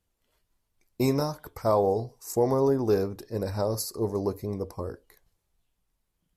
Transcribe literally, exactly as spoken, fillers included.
Enoch Powell formerly lived in a house overlooking the park.